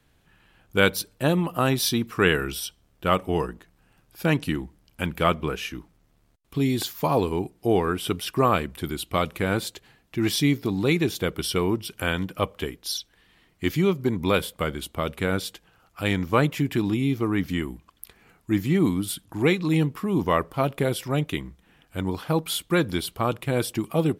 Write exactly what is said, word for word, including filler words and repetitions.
That's M I C prayers dot org. Thank you, and God bless you. Please follow or subscribe to this podcast to receive the latest episodes and updates. If you have been blessed by this podcast, I invite you to leave a review. Reviews greatly improve our podcast ranking and will help spread this podcast to other